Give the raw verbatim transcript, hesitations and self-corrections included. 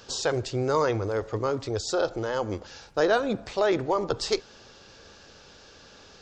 seventy-nine, when they were promoting a certain album, they'd only played one particular